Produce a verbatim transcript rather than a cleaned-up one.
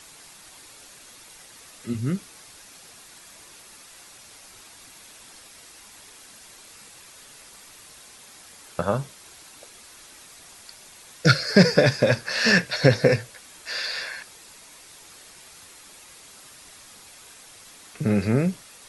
Ujú. Ajá. Ujú.